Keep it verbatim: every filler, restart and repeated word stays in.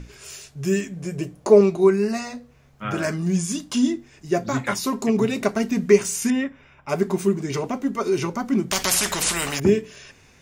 des, des, des Congolais ah. de la musique qui, il n'y a pas un seul Congolais qui n'a pas été bercé avec Koffi Olomide. J'aurais pas pu, j'aurais pas pu ne pas passer Koffi Olomide.